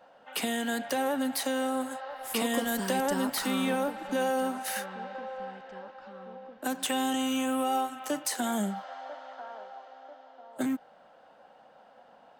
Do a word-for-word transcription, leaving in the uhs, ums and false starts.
Can I dive into, can I dive into your love? I drown in you all the time. I'm